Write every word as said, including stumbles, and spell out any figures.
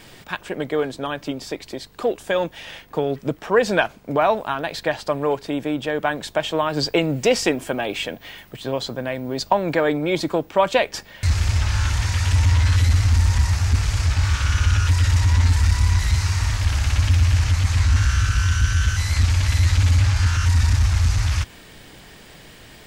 Patrick McGoohan's nineteen sixties cult film called The Prisoner. Well, our next guest on Raw T V, Joe Banks, specialises in disinformation, which is also the name of his ongoing musical project.